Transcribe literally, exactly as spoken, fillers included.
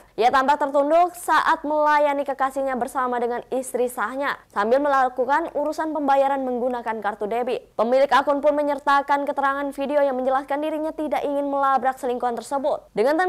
Ia tampak tertunduk saat melayani kekasihnya bersama dengan istri sahnya sambil melakukan urusan pembayaran menggunakan kartu debit. Pemilik akun pun menyertakan keterangan video yang menjelaskan dirinya tidak ingin melabrak selingkuhan tersebut. Dengan